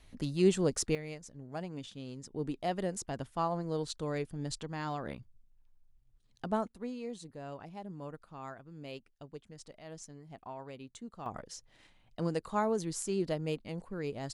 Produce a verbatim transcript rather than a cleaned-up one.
The usual experience in running machines will be evidenced by the following little story from Mister Mallory. About three years ago, I had a motor car of a make of which Mister Edison had already two cars. And when the car was received, I made inquiry as